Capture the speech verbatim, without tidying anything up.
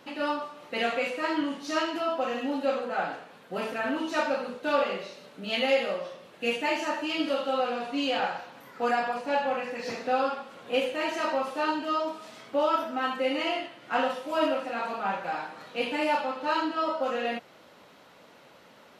pero que están luchando por el mundo rural. Vuestra lucha, productores, mieleros, que estáis haciendo todos los días por apostar por este sector, estáis apostando por mantener a los pueblos de la comarca, estáis apostando por el